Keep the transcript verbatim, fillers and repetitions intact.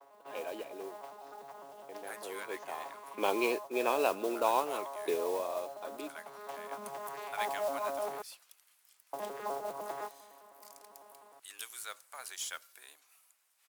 thầy đã dạy luôn. Em đang hơi hơi sợ. Mà nghe nghe nói là môn đó là kiểu uh, phải biết Il ne vous a pas échappé